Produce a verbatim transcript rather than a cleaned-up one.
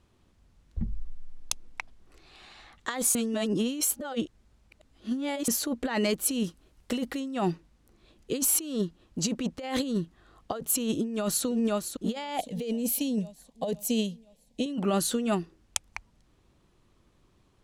Asi manhistoi hia su planeti kliki nyon isi Jupiteri oti nyon-su nyon-su ye Venisi oti inglon su nyon.